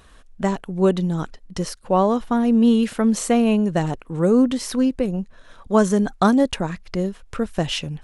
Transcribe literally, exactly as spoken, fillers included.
That would not disqualify me from saying that road sweeping was an unattractive profession.